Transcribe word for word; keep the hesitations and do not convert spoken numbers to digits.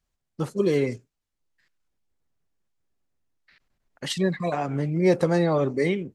ده فول ايه؟ عشرين حلقة من مية وتمانية وأربعين؟